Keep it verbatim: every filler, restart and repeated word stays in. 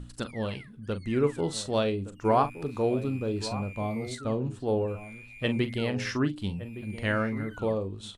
Instantly, the beautiful slave dropped the golden basin upon the stone floor and began shrieking and tearing her clothes.